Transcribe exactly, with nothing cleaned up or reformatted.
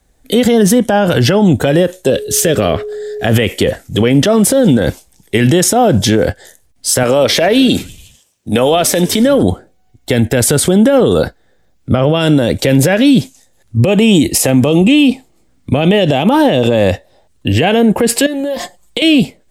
est réalisé par Jaume Colette Serra, avec Dwayne Johnson, Hilde Sodge, Sarah Shahi, Noah Centino, Kentassa Swindle, Marwan Kenzari, Buddy Sambongi, Mohamed Amer, Jalen Kristen et